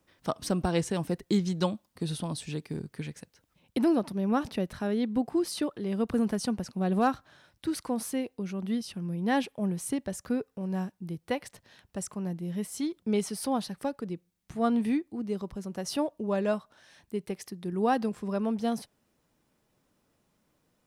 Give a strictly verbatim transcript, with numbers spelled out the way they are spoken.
Enfin, ça me paraissait en fait évident que ce soit un sujet que, que j'accepte. Et donc, dans ton mémoire, tu as travaillé beaucoup sur les représentations, parce qu'on va le voir, tout ce qu'on sait aujourd'hui sur le Moyen-Âge, on le sait parce qu'on a des textes, parce qu'on a des récits, mais ce sont à chaque fois que des points de vue ou des représentations, ou alors des textes de loi. Donc, il faut vraiment bien